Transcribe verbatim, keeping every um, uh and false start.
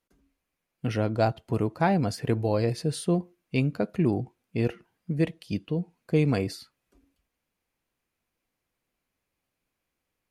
Žagatpurių kaimas ribojasi su Inkaklių ir Virkytų kaimais.